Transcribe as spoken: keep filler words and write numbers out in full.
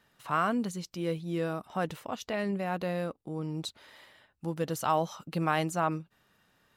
Verfahren, das ich dir hier heute vorstellen werde und wo wir das auch gemeinsam